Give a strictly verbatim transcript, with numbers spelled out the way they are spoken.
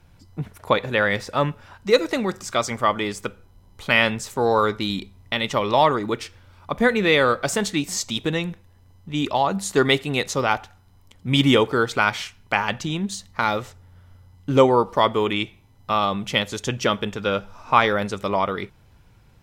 Quite hilarious. Um, the other thing worth discussing probably is the plans for the N H L lottery, which apparently they are essentially steepening the odds. They're making it so that mediocre slash bad teams have lower probability um, chances to jump into the higher ends of the lottery.